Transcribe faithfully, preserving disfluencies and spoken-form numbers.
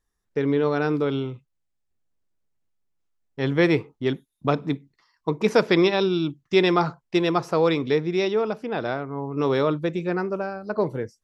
terminó ganando el, el Betis. Y el, aunque esa final tiene más, tiene más sabor inglés, diría yo, la final. ¿Ah? No, no veo al Betis ganando la, la Conference.